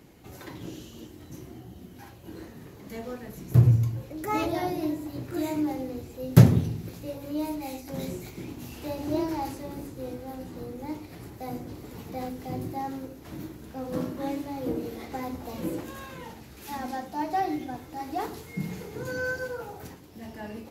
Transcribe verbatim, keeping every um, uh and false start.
Debo resistir. Debo resistir amanecer. Tenía razón, tenía razón, cielo, cena, tacata como buena y patas. La batalla y batalla. La cabrita.